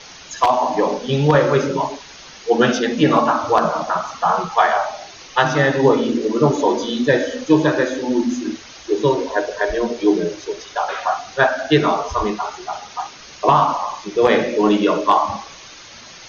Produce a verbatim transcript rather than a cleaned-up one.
超好用，因为为什么？我们以前电脑打惯啊，打字打很快啊，那、啊、现在如果以我们用手机在，就算在输入字，有时候还还没有比我们手机打得快，在电脑上面打字打得快，好不好？请各位多利用哈。